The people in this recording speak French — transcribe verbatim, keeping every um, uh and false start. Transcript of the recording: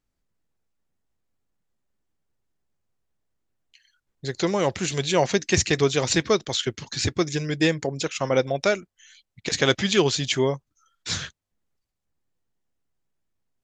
Exactement. Et en plus, je me dis, en fait, qu'est-ce qu'elle doit dire à ses potes? Parce que pour que ses potes viennent me D M pour me dire que je suis un malade mental, qu'est-ce qu'elle a pu dire aussi, tu vois?